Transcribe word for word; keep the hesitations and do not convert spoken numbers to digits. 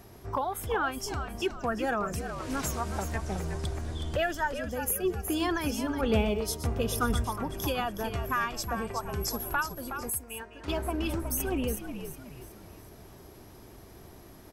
confiante e poderosa na sua própria perna. Eu já ajudei centenas de mulheres com questões como queda, caspa recorrente, falta de crescimento e até mesmo psoríase.